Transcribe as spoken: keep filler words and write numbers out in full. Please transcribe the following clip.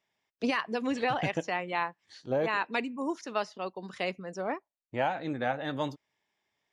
Ja, dat moet wel echt zijn, ja. Leuk. Ja, maar die behoefte was er ook op een gegeven moment, hoor. Ja, inderdaad. En want